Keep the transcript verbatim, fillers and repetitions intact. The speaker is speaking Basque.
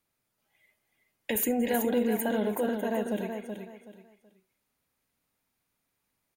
Ezin dira gure biltzar orokorretara etorri.